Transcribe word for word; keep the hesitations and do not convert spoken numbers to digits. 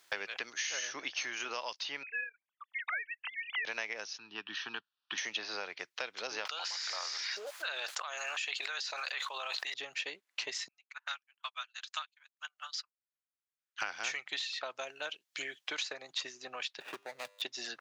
Evet değil mi? Şu evet. iki yüzü de atayım yerine gelsin diye düşünüp düşüncesiz hareketler biraz yapmamak lazım. Evet, aynen o şekilde ve sana ek olarak diyeceğim şey kesinlikle her gün haberleri takip etmen lazım. Hı hı. Çünkü haberler büyüktür senin çizdiğin o işte Fibonacci